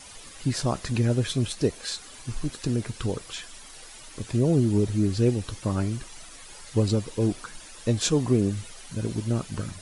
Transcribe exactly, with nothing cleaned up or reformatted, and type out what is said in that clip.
He sought to gather some sticks with which to make a torch, but the only wood he was able to find was of oak, and so green that it would not burn.